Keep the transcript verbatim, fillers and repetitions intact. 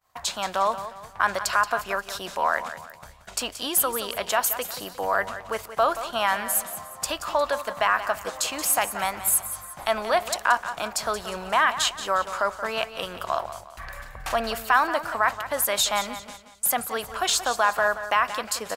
handle on the top of your keyboard. To easily adjust the keyboard with both hands, take hold of the back of the two segments and lift up until you match your appropriate angle. When you found the correct position, simply push the lever back into the